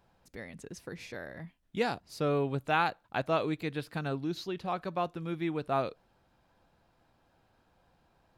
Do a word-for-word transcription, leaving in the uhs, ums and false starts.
experiences for sure. Yeah. So with that, I thought we could just kind of loosely talk about the movie without